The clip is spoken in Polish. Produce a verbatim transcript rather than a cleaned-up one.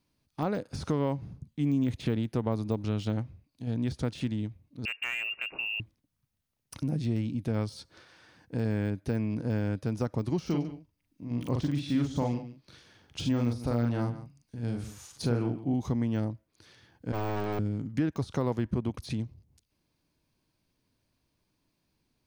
Ale skoro inni nie chcieli, to bardzo dobrze, że nie stracili nadziei i teraz ten, ten zakład ruszył. Oczywiście już są czynione starania w celu uruchomienia wielkoskalowej produkcji.